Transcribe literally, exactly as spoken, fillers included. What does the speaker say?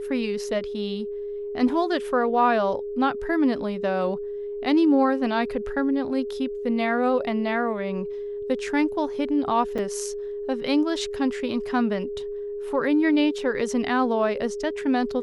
for you," said he, "and hold it for a while, not permanently, though, any more than I could permanently keep the narrow and narrowing, the tranquil hidden office of English country incumbent, for in your nature is an alloy as detrimental